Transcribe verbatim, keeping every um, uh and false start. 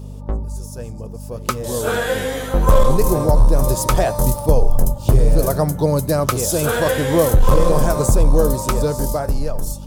It's the same motherfucking yeah. road. Yeah. Nigga walked down this path before. Yeah. Feel like I'm going down the yeah. same fucking road. Yeah. Don't have the same worries yeah. as everybody else.